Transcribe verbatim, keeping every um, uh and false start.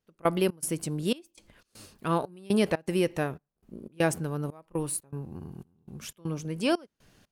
что проблема с этим есть. У меня нет ответа ясного на вопрос, что нужно делать.